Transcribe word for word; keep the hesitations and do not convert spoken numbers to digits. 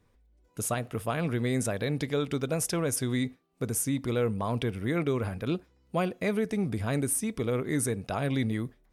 The side profile remains identical to the Duster S U V with the C-pillar mounted rear door handle, while everything behind the C-pillar is entirely new